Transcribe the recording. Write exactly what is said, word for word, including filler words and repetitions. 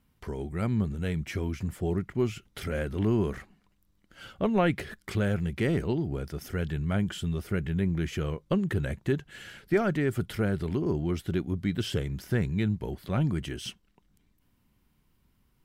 programme, and the name chosen for it was Thread Allure. Unlike Clare na Gael, where the thread in Manx and the thread in English are unconnected, the idea for Thread Allure was that it would be the same thing in both languages.